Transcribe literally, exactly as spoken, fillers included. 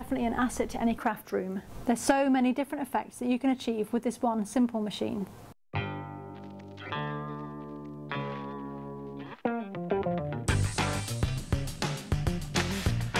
Definitely an asset to any craft room. There's so many different effects that you can achieve with this one simple machine.